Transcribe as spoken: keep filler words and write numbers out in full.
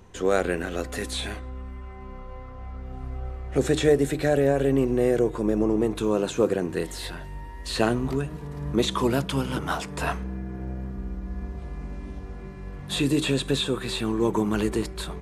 Su Arren all'altezza. Lo fece edificare Arren in nero come monumento alla sua grandezza. Sangue mescolato alla malta. Si dice spesso che sia un luogo maledetto.